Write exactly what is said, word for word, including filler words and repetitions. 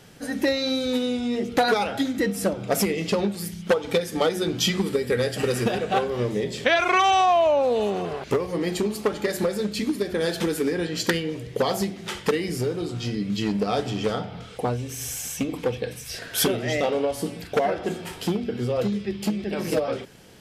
E tem tá Cara, quinta edição. Assim, a gente é um dos podcasts mais antigos da internet brasileira, provavelmente. Errou! Provavelmente um dos podcasts mais antigos da internet brasileira. A gente tem quase três anos de, de idade já. Quase cinco podcasts. Sim, a gente é, tá no nosso quarto, quinto episódio. Quinto, quinto episódio.